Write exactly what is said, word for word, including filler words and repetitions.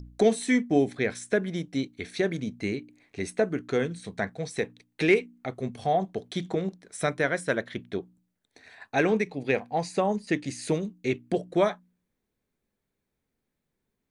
Conçus pour offrir stabilité et fiabilité, les stablecoins sont un concept clé à comprendre pour quiconque s'intéresse à la crypto. Allons découvrir ensemble ce qu'ils sont et pourquoi